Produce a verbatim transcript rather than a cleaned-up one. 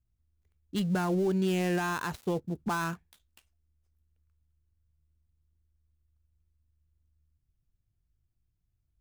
Ìgbà wo ni ẹ ra aṣọ pupa?